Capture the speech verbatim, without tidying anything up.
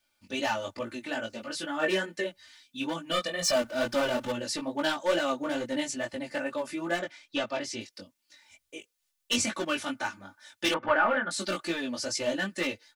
verados, porque claro, te aparece una variante y vos no tenés a, a toda la población vacunada, o la vacuna que tenés las tenés que reconfigurar y aparece esto. Eh, ese es como el fantasma, pero por ahora nosotros ¿qué vemos hacia adelante?